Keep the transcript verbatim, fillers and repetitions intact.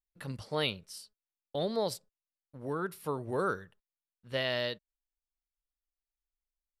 complaints, almost word for word, that